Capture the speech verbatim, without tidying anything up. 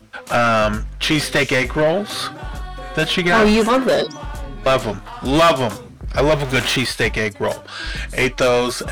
um, cheesesteak egg rolls that she got. Oh, you love it. Love them. Love them. I love a good cheesesteak egg roll. Ate those.